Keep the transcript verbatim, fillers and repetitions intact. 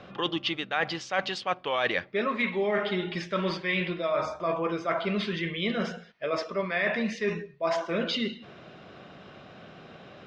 produtividade satisfatória. Pelo vigor que, que estamos vendo das lavouras aqui no sul de Minas, elas prometem ser bastante